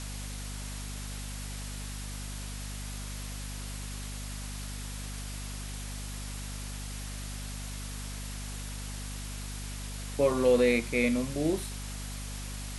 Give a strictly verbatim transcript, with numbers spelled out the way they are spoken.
Por lo de que en un bus